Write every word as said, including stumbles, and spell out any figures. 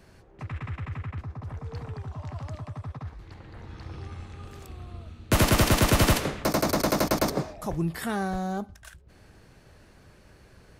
ขอบคุณครับ